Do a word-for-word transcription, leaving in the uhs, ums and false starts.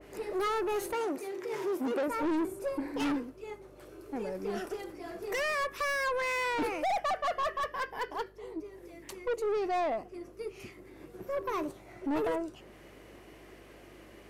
Now we're best friends. Best friends? Yeah. I love you. Girl power! Where'd you hear that? Nobody. Nobody?